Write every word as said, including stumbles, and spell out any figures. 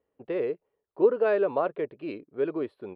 అంటే కూరగాయల మార్కెట్కి వెలుగు ఇస్తుంది.